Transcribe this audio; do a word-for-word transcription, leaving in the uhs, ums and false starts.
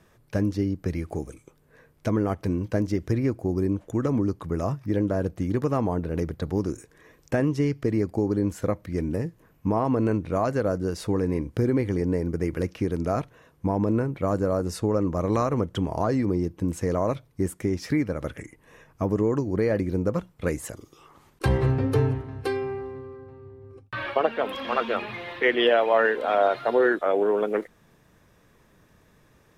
தஞ்சை பெரிய கோவில். தமிழ்நாட்டின் தஞ்சை பெரிய கோவிலின் குடமுழுக்கு விழா இரண்டாயிரத்தி இருபதாம் ஆண்டு நடைபெற்ற போது தஞ்சை பெரிய கோவிலின் சிறப்பு என்ன, மாமன்னன் ராஜராஜ சோழனின் பெருமைகள் என்ன என்பதை விளக்கியிருந்தார் மாமன்னன் ராஜராஜ சோழன் வரலாறு மற்றும் ஆய்வு மையத்தின் செயலாளர் எஸ் கே ஸ்ரீதர் அவர்கள். அவரோடு உரையாடியிருந்தவர் ரைசல். வணக்கம் வணக்கம். ஆஸ்திரேலியா வாழ் தமிழ் உள்ளங்கள்